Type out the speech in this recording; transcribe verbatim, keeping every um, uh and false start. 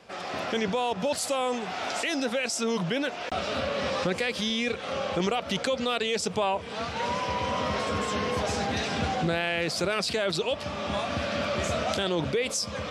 En die bal botst dan in de verste hoek binnen. Dan kijk je hier, hem rap, die komt naar de eerste paal. Maar Seraan schuift ze op. En ook Bates.